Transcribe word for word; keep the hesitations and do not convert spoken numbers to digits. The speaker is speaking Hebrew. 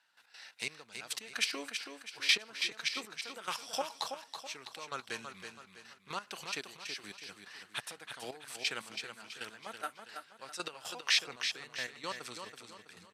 האם גם עליו תהיה קשוב, או שמא שקשוב לצד הרחוק של אותו עמל בן בן. מה אתה חושב חשוב יותר? הצד הקרוב של המלבן האחר למטה, או הצד הרחוק של המלבן העליון וזאת בן?